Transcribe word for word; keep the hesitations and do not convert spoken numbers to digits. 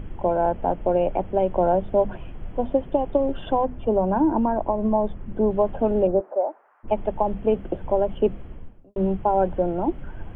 করা, তারপরে অ্যাপ্লাই করা। সো প্রসেসটা এত শর্ট ছিল না, আমার অলমোস্ট দু বছর লেগেছে একটা কমপ্লিট স্কলারশিপ পাওয়ার জন্য।